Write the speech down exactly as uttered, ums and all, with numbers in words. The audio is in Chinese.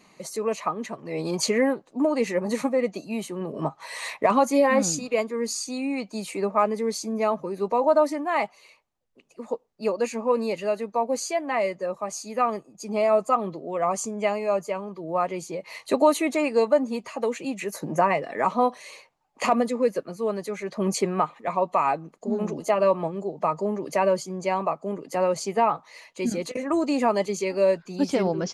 修了长城的原因，其实目的是什么？就是为了抵御匈奴嘛。然后接下来西边就是西域地区的话，那就是新疆回族，包括到现在。有的时候你也知道，就包括现代的话，西藏今天要藏独，然后新疆又要疆独啊，这些就过去这个问题它都是一直存在的。然后他们就会怎么做呢？就是通亲嘛，然后把公主嫁到蒙古，嗯、把公主嫁到新疆，把公主嫁到西藏，这些这是陆地上的这些个敌军。而且我们